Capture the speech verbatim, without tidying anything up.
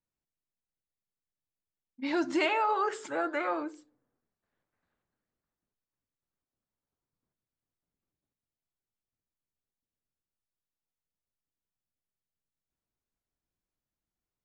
Meu Deus, meu Deus.